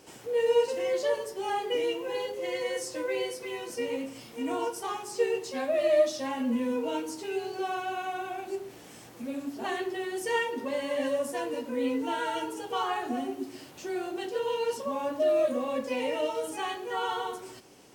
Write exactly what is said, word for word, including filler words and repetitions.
New visions blending with history's music, in old songs to cherish and new ones to learn. Through Flanders and Wales and the green lands of Ireland, troubadours wandered o'er dales and downs,